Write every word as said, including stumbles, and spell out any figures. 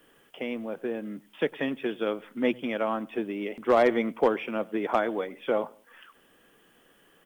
came within six inches of making it onto the driving portion of the highway. So